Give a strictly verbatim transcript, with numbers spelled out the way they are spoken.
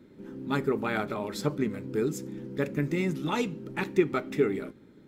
microbiota or supplement pills that contains live active bacteria